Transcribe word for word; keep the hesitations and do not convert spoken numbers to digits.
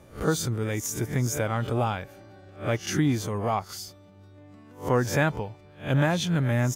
person relates to things that aren't alive, like trees or rocks. For example, imagine a man